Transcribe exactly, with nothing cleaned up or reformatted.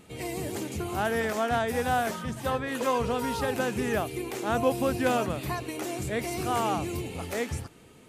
Allez, voilà, il est là, Christian Villon, Jean-Michel Bazir. Un beau podium. Extra, extra.